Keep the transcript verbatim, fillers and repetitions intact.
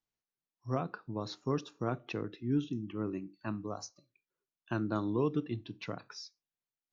Rock was first fractured using drilling and blasting, and then loaded into trucks.